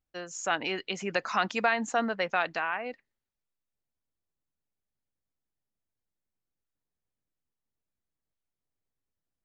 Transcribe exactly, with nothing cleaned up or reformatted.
son? Is, is he the concubine's son that they thought died?